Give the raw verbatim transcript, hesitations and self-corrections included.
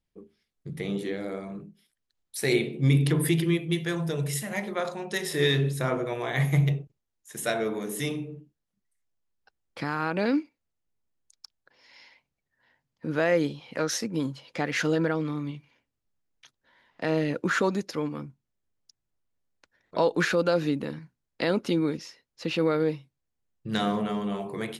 Entende? Ah, sei, me- que eu fique me, me perguntando, o que será que vai acontecer? Sabe como é? Você sabe algo assim? Cara, véi, é o seguinte, cara, deixa eu lembrar o nome. É o Show de Truman. Ó, o Show da Vida. É antigo esse. Você chegou a ver? Não, não, não. Como é que